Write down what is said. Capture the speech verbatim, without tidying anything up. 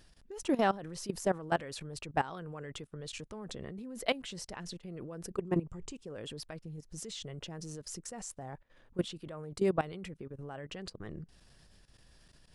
Mister Hale had received several letters from Mister Bell and one or two from Mister Thornton, and he was anxious to ascertain at once a good many particulars respecting his position and chances of success there, which he could only do by an interview with the latter gentleman.